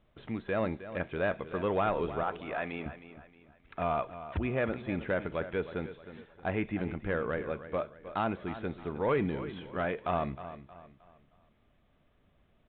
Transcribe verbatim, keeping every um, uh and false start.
smooth sailing after that, but for a little while it was rocky. I mean, uh, we haven't seen traffic like this since, I hate to even compare it, right, like, but honestly, since the Roy news, right, um,